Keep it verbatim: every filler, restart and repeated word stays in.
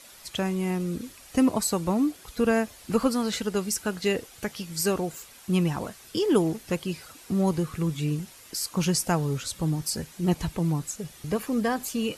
tym osobom, które wychodzą ze środowiska, gdzie takich wzorów nie miały. Ilu takich młodych ludzi skorzystało już z pomocy, metapomocy? Do fundacji